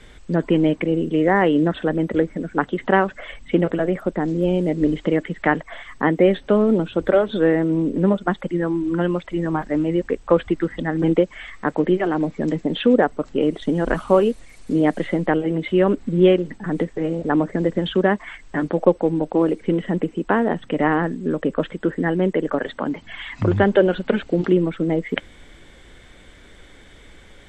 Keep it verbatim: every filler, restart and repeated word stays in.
no tiene credibilidad, y no solamente lo dicen los magistrados, sino que lo dijo también el Ministerio Fiscal. Ante esto, nosotros eh, no hemos más tenido, no hemos tenido más remedio que constitucionalmente acudir a la moción de censura, porque el señor Rajoy ni ha presentado la dimisión, y él, antes de la moción de censura, tampoco convocó elecciones anticipadas, que era lo que constitucionalmente le corresponde. Por lo tanto, nosotros cumplimos una exigencia